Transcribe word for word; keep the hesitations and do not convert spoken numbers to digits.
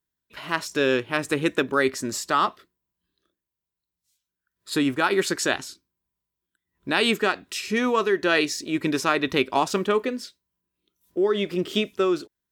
has to has to hit the brakes and stop. So you've got your success. Now you've got two other dice you can decide to take awesome tokens, or you can keep those